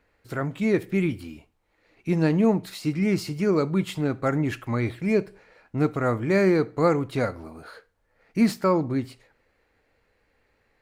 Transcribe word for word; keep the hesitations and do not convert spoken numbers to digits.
в стромке впереди, и на нем в седле сидел обычно парнишка моих лет, направляя пару тягловых. И, стал быть,